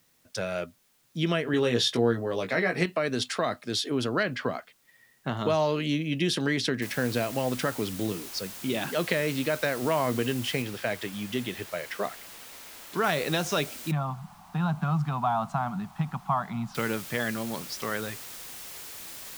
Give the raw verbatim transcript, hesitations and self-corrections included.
uh, you might relay a story where like, I got hit by this truck. This, it was a red truck. Uh-huh. Well, you, you do some research. It turns out, well, the truck was blue. It's like, yeah, okay, you got that wrong, but it didn't change the fact that you did get hit by a truck. Right. And that's like, you know, they let those go by all the time, but they pick apart any sort of paranormal story. Like,